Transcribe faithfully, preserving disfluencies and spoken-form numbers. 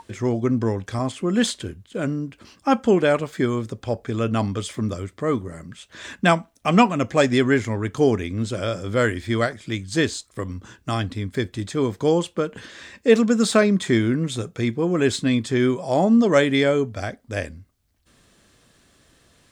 organ broadcasts were listed, and I pulled out a few of the popular numbers from those programmes. Now, I'm not going to play the original recordings, uh, very few actually exist from nineteen fifty-two, of course, but it'll be the same tunes that people were listening to on the radio back then.